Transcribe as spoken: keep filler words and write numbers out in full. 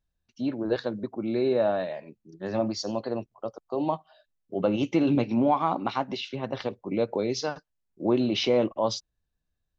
كتير ودخل بيه كليه يعني زي ما بيسموها كده من كليات القمه. وبقيه المجموعه ما حدش فيها دخل كليه كويسه. واللي شال اصلا